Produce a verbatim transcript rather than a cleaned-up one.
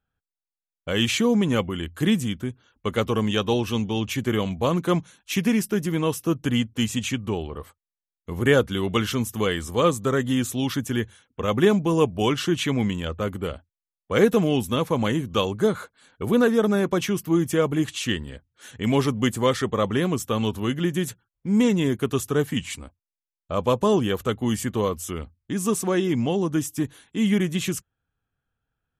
А еще у меня были кредиты, по которым я должен был четырем банкам четыреста девяносто три тысячи долларов. Вряд ли у большинства из вас, дорогие слушатели, проблем было больше, чем у меня тогда. Поэтому, узнав о моих долгах, вы, наверное, почувствуете облегчение, и, может быть, ваши проблемы станут выглядеть менее катастрофично. А попал я в такую ситуацию из-за своей молодости и юридической